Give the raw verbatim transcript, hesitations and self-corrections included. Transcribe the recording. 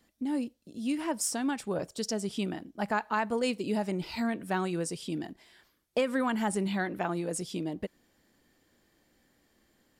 No, you have so much worth just as a human. Like I, I believe that you have inherent value as a human. Everyone has inherent value as a human, but